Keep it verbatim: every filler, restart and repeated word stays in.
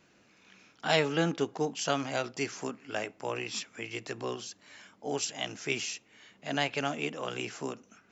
I have learnt to cook some healthy food like porridge vegetables oats and fish and I cannot eat oily food